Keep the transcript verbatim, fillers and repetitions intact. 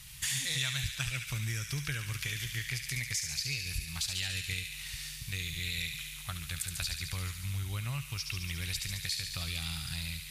Ya me estás respondido tú, pero porque es que tiene que ser así, es decir, más allá de que, de que cuando te enfrentas a equipos muy buenos, pues tus niveles tienen que ser todavía eh,